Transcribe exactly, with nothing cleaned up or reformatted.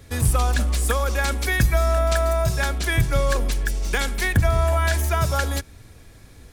So them fit know, them fit know, them fit know I struggle.